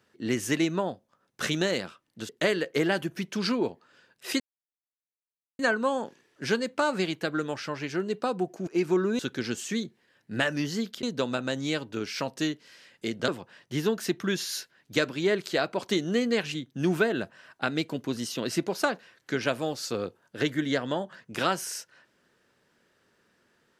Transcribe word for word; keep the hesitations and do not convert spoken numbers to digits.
les éléments primaires. De... Elle est là depuis toujours. Finalement, je n'ai pas véritablement changé, je n'ai pas beaucoup évolué ce que je suis, ma musique, dans ma manière de chanter et d'œuvre. Disons que c'est plus Gabriel qui a apporté une énergie nouvelle à mes compositions. Et c'est pour ça que j'avance régulièrement grâce